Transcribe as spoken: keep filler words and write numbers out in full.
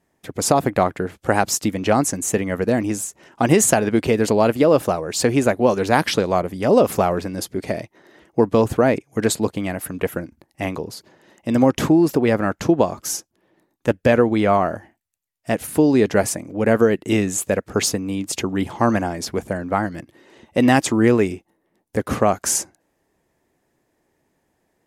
anthroposophic doctor, perhaps Stephen Johnson, sitting over there, and he's on his side of the bouquet, there's a lot of yellow flowers. So he's like, well, there's actually a lot of yellow flowers in this bouquet. We're both right. We're just looking at it from different angles. And the more tools that we have in our toolbox, the better we are at fully addressing whatever it is that a person needs to reharmonize with their environment. And that's really the crux